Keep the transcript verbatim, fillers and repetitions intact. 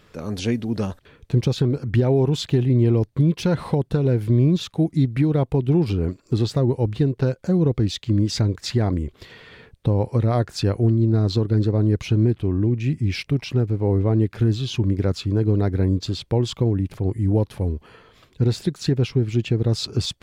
Andrzej Duda. Tymczasem białoruskie linie lotnicze, hotele w Mińsku i biura podróży zostały objęte europejskimi sankcjami. To reakcja Unii na zorganizowanie przemytu ludzi i sztuczne wywoływanie kryzysu migracyjnego na granicy z Polską, Litwą i Łotwą. Restrykcje weszły w życie wraz z